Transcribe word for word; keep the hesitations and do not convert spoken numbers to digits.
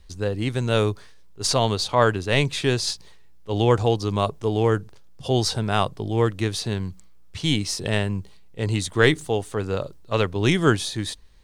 is that even though the psalmist's heart is anxious, the Lord holds him up. The Lord pulls him out. The Lord gives him peace, and and he's grateful for the other believers who